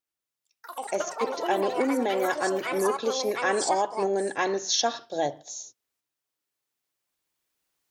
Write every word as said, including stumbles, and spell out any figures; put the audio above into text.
Es gibt eine Unmenge an möglichen Anordnungen eines Schachbretts.